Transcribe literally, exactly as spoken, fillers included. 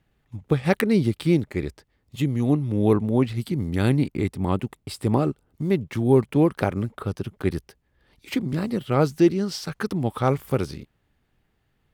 بہٕ ہیٚکہٕ نہٕ یقین کٔرتھ ز میون مول موج ہیٚکہ میانہ اعتمادک استعمال مےٚ جوڑ توڑ کرنہٕ خٲطرٕ کٔرتھ۔ یہ چھ میانہ رازدٲری ہنز سخت مخالف ورزی۔